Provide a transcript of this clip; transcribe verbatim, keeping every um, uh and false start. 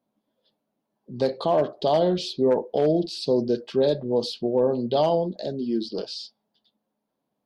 The car tires were old, so the tread was worn down and useless.